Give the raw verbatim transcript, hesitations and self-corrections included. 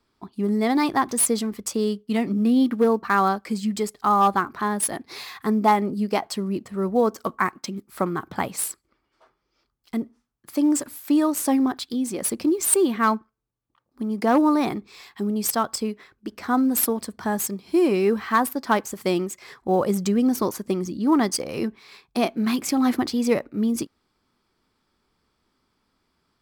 You eliminate that decision fatigue. You don't need willpower because you just are that person. And then you get to reap the rewards of acting from that place. And things feel so much easier. So can you see how when you go all in and when you start to become the sort of person who has the types of things or is doing the sorts of things that you want to do, it makes your life much easier. It means that